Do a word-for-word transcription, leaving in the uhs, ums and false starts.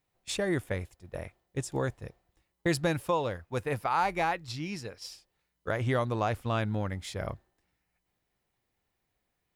Share your faith today. It's worth it. Here's Ben Fuller with If I Got Jesus right here on the Lifeline Morning Show.